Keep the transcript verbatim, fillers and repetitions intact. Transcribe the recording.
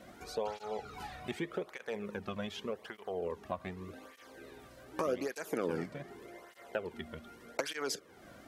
So, if you could get in a donation or two or plug in... Oh, yeah, definitely. That would be good. Actually, I was